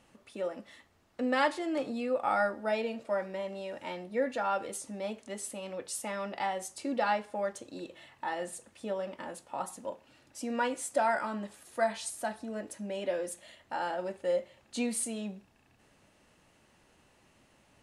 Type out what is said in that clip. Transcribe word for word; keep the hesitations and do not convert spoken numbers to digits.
appealing. Imagine that you are writing for a menu and your job is to make this sandwich sound as to die for to eat, as appealing as possible. So you might start on the fresh, succulent tomatoes uh, with the juicy